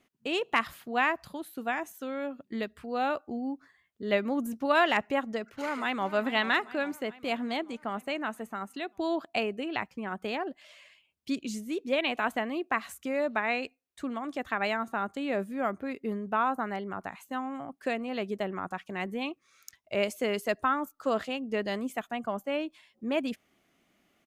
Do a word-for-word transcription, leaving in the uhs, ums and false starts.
et parfois, trop souvent, sur le poids ou le maudit poids, la perte de poids même. On va vraiment comme se permettre des conseils dans ce sens-là pour aider la clientèle. Puis je dis bien intentionné parce que, ben tout le monde qui a travaillé en santé a vu un peu une base en alimentation, connaît le guide alimentaire canadien, euh, se, se pense correct de donner certains conseils, mais des